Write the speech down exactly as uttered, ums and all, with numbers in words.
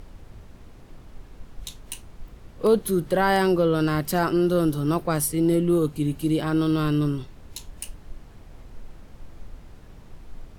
Otu triangulu na-acha ndụ ndụ nọkwasị n'elu okirikiri anụnụ anụnụ.